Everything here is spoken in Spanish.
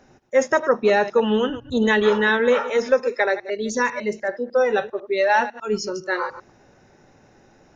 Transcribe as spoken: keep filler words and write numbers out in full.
Esta propiedad común, inalienable, es lo que caracteriza el estatuto de la propiedad horizontal.